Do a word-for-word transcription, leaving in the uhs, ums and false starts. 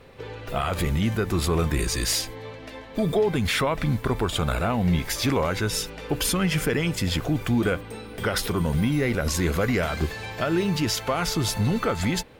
A Avenida dos Holandeses. O Golden Shopping proporcionará um mix de lojas, opções diferentes de cultura, gastronomia e lazer variado, além de espaços nunca vistos